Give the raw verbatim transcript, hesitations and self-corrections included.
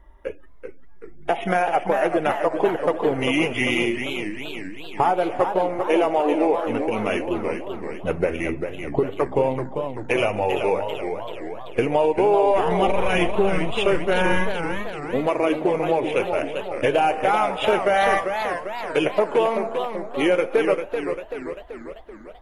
احنا اكو عندنا حكم حكم يجي، هذا الحكم الى موضوع مثل ما يقولون نبهلي، كل حكم الى موضوع. الموضوع مرة يكون صفة ومرة يكون مو صفة. اذا كان صفة الحكم يرتبط